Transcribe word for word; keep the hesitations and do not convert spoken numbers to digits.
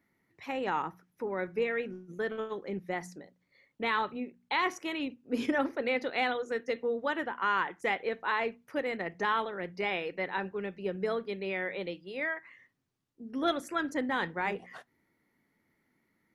payoff for a very little investment. Now, if you ask any, you know, financial analyst, and think, well, what are the odds that if I put in a dollar a day that I'm going to be a millionaire in a year? Little slim to none, right?